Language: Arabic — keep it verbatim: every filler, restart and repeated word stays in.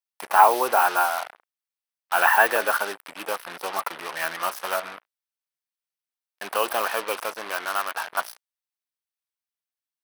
تتعود على على حاجة دخلت جديدة في نظامك اليوم. يعني مثلا انت قلت انا بحب التزم بان انا اعمل نفس